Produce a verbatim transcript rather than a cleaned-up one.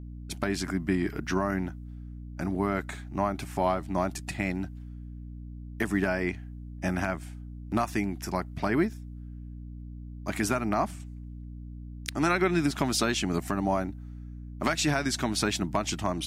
Just basically be a drone and work nine to five, nine to ten every day and have nothing to like play with? Like, is that enough? And then I got into this conversation with a friend of mine. I've actually had this conversation a bunch of times